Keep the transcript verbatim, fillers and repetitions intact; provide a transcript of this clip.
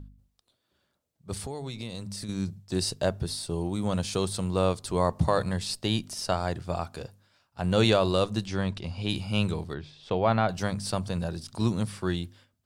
Before we get into this episode, we want to show some love to our partner, Stateside Vodka. I know y'all love to drink and hate hangovers, so why not drink something that is gluten-free,